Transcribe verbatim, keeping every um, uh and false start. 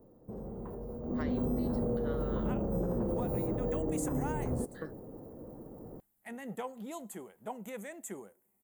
Ay, hindi. Uh... What? You know, don't be surprised. And then don't yield to it. Don't give in to it.